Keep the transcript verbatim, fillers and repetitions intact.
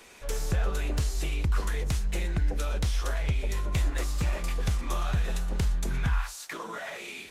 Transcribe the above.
Selling secrets in the trade, in this tech mud masquerade.